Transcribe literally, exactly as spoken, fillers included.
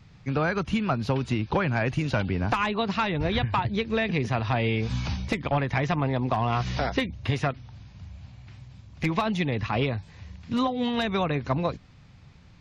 令到係一個天文數字，果然係喺天上邊啊！大過太陽嘅一百億咧，其實係即係我哋睇新聞咁講啦，即係其實調翻轉嚟睇啊，窿咧俾我哋感覺。